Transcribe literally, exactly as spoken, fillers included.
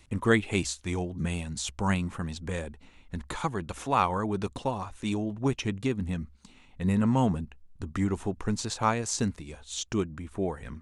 In great haste the old man sprang from his bed, and covered the flower with the cloth the old witch had given him, and in a moment the beautiful Princess Hyacinthia stood before him.